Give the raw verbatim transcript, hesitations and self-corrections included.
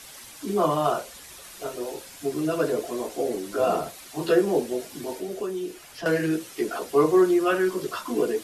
今はあの僕の中ではこの本が、うん、本当にもうボコボコにされるっていうかボロボロに言われること覚悟で